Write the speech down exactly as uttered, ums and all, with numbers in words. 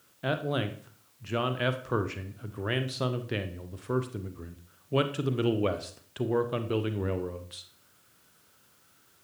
At length, John F. Pershing, a grandson of Daniel, the first immigrant, went to the Middle West to work on building railroads.